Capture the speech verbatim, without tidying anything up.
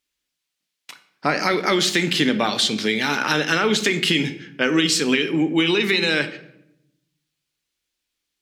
I, I, I was thinking about something, I, and I was thinking uh, recently, we live in a